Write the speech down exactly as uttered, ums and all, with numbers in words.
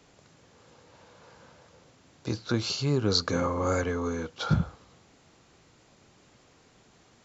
петухи разговаривают